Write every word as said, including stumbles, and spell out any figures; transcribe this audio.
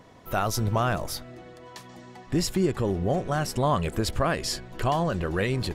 thousand miles. This vehicle won't last long at this price. Call and arrange a